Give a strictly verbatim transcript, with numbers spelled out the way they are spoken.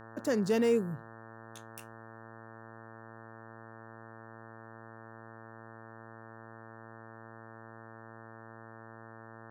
watan Janairu.